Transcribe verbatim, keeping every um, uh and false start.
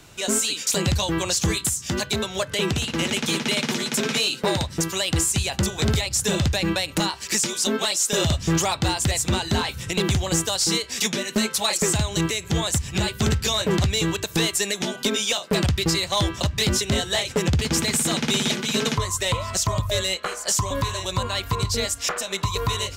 See, slinging coke on the streets, I give them what they need and they give that greed to me. Uh, it's plain to see I do it gangster. Bang bang pop, cause you's a wankster. Drive-bys, that's my life. And if you wanna start shit, you better think twice, cause I only think once. Knife with a gun, I'm in with the feds and they won't give me up. Got a bitch at home, a bitch in L A, and a bitch that suck me every other Wednesday. A strong feeling, a strong feeling with my knife in your chest. Tell me, do you feel it?